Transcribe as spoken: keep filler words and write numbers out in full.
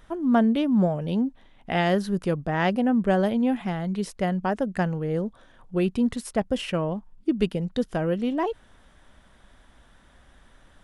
On Monday morning, as with your bag and umbrella in your hand, you stand by the gunwale, waiting to step ashore, you begin to thoroughly like